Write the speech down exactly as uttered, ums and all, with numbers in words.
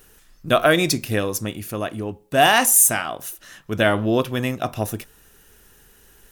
Not only do kills make you feel like your best self with their award-winning apothecary